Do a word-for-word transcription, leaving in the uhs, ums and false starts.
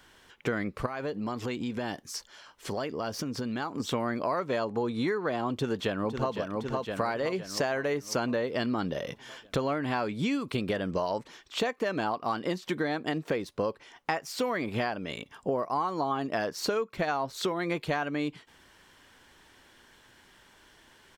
During private monthly events, flight lessons and mountain soaring are available year-round to the general to public, the general public. General Friday, general Saturday, general Sunday, public. and Monday. To learn how you can get involved, check them out on Instagram and Facebook at Soaring Academy or online at SoCal Soaring Academy.